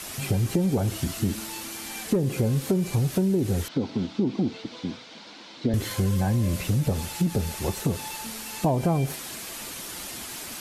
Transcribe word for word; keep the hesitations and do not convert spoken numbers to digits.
全监管体系，健全分层分类的社会救助体系，坚持男女平等基本国策，保障